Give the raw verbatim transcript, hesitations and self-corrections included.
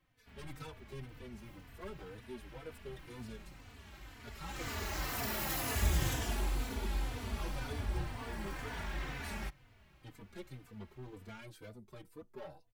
Maybe complicating things even further is what if there isn't a competition? How valuable are your draft picks if you're picking from a pool of guys who haven't played football